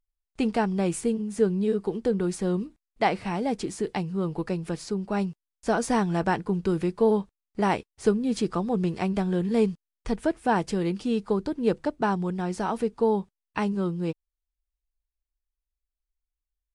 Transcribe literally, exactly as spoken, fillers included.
Tình cảm nảy sinh dường như cũng tương đối sớm, đại khái là chịu sự ảnh hưởng của cảnh vật xung quanh. Rõ ràng là bạn cùng tuổi với cô, lại giống như chỉ có một mình anh đang lớn lên. Thật vất vả chờ đến khi cô tốt nghiệp cấp ba muốn nói rõ với cô, ai ngờ người